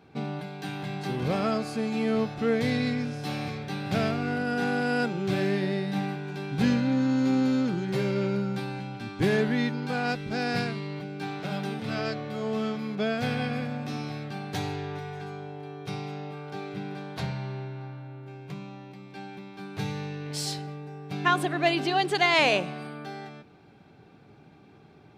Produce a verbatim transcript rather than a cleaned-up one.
So I'll sing your praise. Hallelujah. Buried my past, I'm not going back. How's everybody doing today?